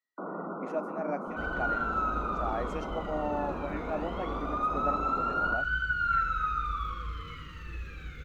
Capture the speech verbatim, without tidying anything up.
y eso hace una reacción en cadena. O sea, eso es como poner una bomba y empiezan a explotar un montón de bombas.